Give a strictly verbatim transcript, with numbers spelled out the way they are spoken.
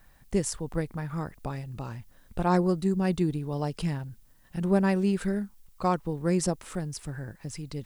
This will break my heart by and by, but I will do my duty while I can, and when I leave her, God will raise up friends for her as he did